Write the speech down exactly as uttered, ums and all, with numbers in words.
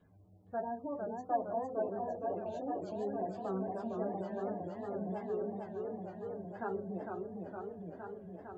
But I hope despite all the restrictions you have found, come, come, come, come, come, come, come, come, come.